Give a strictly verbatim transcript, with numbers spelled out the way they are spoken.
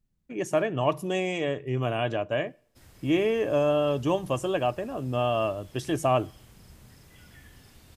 ये सारे नॉर्थ में ये मनाया जाता है। ये अ, जो हम फसल लगाते हैं ना अ, पिछले साल,